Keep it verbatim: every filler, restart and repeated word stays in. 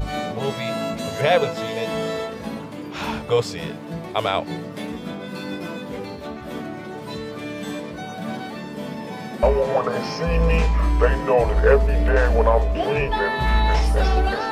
movie. If you haven't seen it, go see it. I'm out. When they see me, they know that every day when I'm breathing, it's, it's, it's